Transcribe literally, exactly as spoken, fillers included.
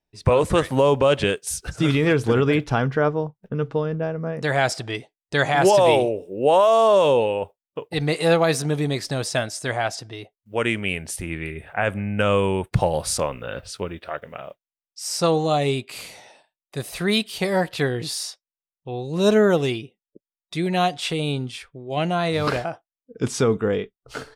He's both with low budgets. Steve, do you think there's literally time travel in Napoleon Dynamite? There has to be. There has whoa, to be. Whoa, whoa. It may, otherwise, the movie makes no sense. There has to be. What do you mean, Stevie? I have no pulse on this. What are you talking about? So, like, the three characters literally do not change one iota. It's so great.